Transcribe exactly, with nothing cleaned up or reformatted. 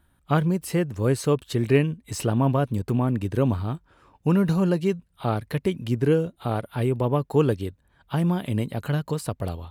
ᱟᱨᱢᱤᱫᱥᱮᱫ voice of children Islamabad ᱧᱩᱛᱩᱢᱟᱱ ᱜᱤᱫᱽᱨᱟᱹ ᱢᱟᱦᱟ ᱩᱱᱩᱰᱷᱟᱹᱣ ᱞᱟᱹᱜᱤᱫ ᱟᱨ ᱠᱟᱹᱴᱤᱡ ᱜᱤᱫᱽᱨᱟᱹ ᱟᱨ ᱟᱭᱳ ᱵᱟᱵᱟ ᱠᱚ ᱞᱟᱹᱜᱤᱫ ᱟᱭᱢᱟ ᱮᱱᱮᱡ ᱟᱠᱷᱲᱟ ᱠᱚ ᱥᱟᱯᱲᱟᱣᱟ ᱾